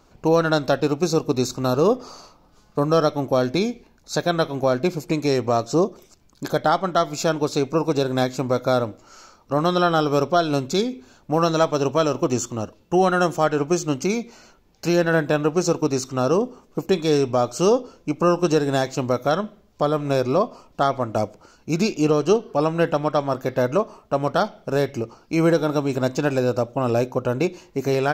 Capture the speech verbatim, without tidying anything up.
Two hundred and thirty rupees వరకు తీసుకున్నారు. రెండో రకం క్వాలిటీ. సెకండ్ రకం క్వాలిటీ ఫిఫ్టీన్ కేజీ బాక్సు. ఇక టాప్ అండ్ టాప్ విషయానికి వస్తే ఇప్పటివరకు జరిగిన యాక్షన్ ప్రకారం రెండు వందల నలభై రూపాయల నుంచి మూడు వందల పది రూపాయల వరకు తీసుకున్నారు. Two hundred and forty rupees నుంచి three hundred and ten rupees వరకు తీసుకున్నారు. Fifteen KG box. ఇప్పటివరకు జరిగిన యాక్షన్ ప్రకారం పలంనేరులో టాప్ అండ్ టాప్. ఇది ఈరోజు పలంనేరు టమోటా మార్కెట్ యార్డ్లో టమోటా రేట్లు. ఈ వీడియో కనుక మీకు నచ్చినట్లయితే తప్పకుండా లైక్ కొట్టండి. ఇక ఇలా